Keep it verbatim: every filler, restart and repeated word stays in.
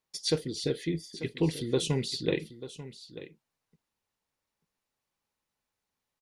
d tafelsafit iṭṭul fell-as umeslay.